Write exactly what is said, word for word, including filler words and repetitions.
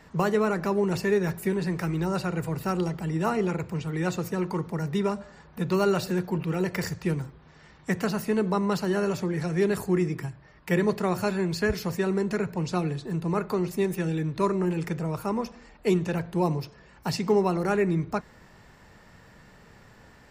Va a llevar a cabo una serie de acciones encaminadas a reforzar la calidad y la responsabilidad social corporativa de todas las sedes culturales que gestiona. Estas acciones van más allá de las obligaciones jurídicas. Queremos trabajar en ser socialmente responsables, en tomar conciencia del entorno en el que trabajamos e interactuamos, así como valorar el impacto